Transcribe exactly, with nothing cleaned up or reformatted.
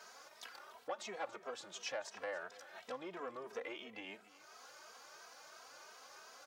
Once you have the person's chest bare, you'll need to remove the A E D